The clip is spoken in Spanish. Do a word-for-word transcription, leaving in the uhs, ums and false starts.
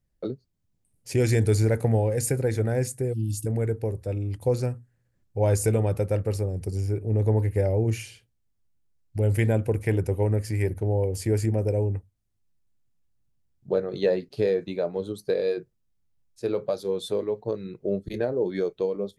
¿vale? Sí o sí, entonces era como, este traiciona a este, y este muere por tal cosa, o a este lo mata tal persona. Entonces eh, uno como que quedaba, uff, buen final porque le toca a uno exigir como sí o sí matar a uno. Bueno, y ahí que, digamos, usted se lo pasó solo con un final o vio todos los